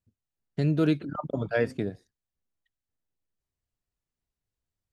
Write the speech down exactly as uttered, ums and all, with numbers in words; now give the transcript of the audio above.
ヘンドリック・ランパーも大好きです。